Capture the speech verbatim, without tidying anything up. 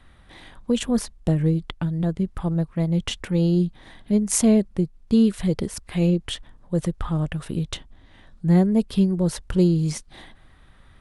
which was buried under the pomegranate tree, and said the thief had escaped with a part of it. Then the king was pleased,